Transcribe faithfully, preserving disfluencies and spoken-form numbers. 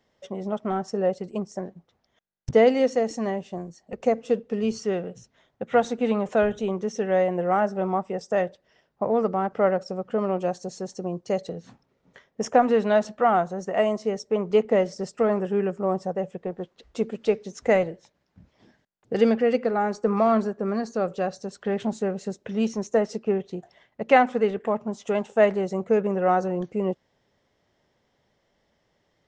is not an isolated incident. Daily assassinations, a captured police service, the prosecuting authority in disarray, and the rise of a mafia state are all the byproducts of a criminal justice system in tatters. This comes as no surprise, as the A N C has spent decades destroying the rule of law in South Africa to protect its cadres. The Democratic Alliance demands that the Minister of Justice, Correctional Services, Police and State Security account for their department's joint failures in curbing the rise of impunity.